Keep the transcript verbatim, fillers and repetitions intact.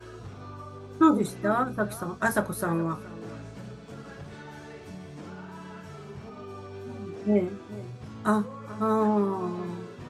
そうでした、さきさん、あさこさんは。ねえ。あ、ああ。